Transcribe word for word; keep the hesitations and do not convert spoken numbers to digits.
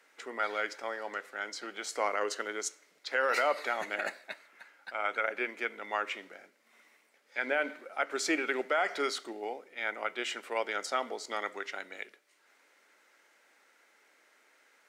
between my legs, telling all my friends who just thought I was going to just tear it up down there uh, that I didn't get into marching band. And then I proceeded to go back to the school and audition for all the ensembles, none of which I made.